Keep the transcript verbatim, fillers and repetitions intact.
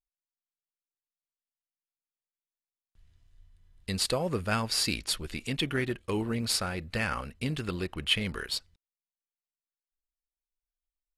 Install the valve seats with the integrated O-ring side down into the liquid chambers.